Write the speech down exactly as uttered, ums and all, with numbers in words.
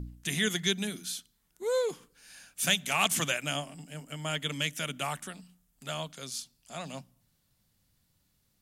to hear the good news. Woo! Thank God for that. Now, am, am I going to make that a doctrine? No, because I don't know.